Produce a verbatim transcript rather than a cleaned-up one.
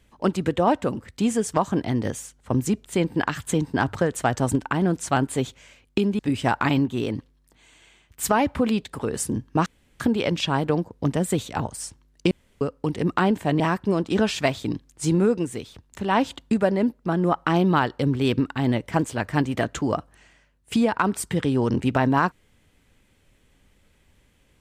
Und die Bedeutung dieses Wochenendes vom siebzehnten bis achtzehnten April zweitausendeinundzwanzig in die Bücher eingehen. Zwei Politgrößen machen die Entscheidung unter sich aus. In Ruhe und im Einvernehmen und ihre Schwächen. Sie mögen sich. Vielleicht übernimmt man nur einmal im Leben eine Kanzlerkandidatur. Vier Amtsperioden wie bei Merkel